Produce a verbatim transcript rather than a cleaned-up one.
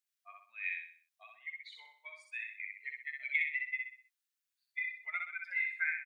uh, plan. Uh, the Ubisoft Plus thing, if, if, if, again, it, it, it, what I'm going to tell you is fact.